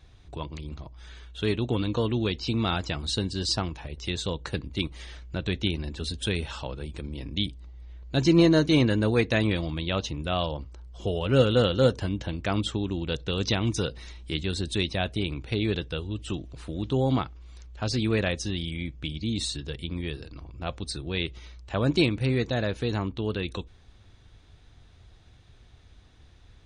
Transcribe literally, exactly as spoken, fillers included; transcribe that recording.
光阴哈。所以如果能够入围金马奖，甚至上台接受肯定，那对电影人就是最好的一个勉励。那今天呢，电影人的微单元，我们邀请到火热热热腾腾刚出炉的得奖者，也就是最佳电影配乐的得主福多玛。他是一位来自于比利时的音乐人哦，他不只为台湾电影配乐带来非常多的一个